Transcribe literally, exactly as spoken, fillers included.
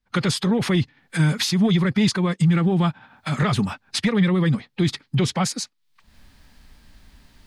катастрофой э, всего европейского и мирового э, разума, с Первой мировой войной, то есть «Dos Passos».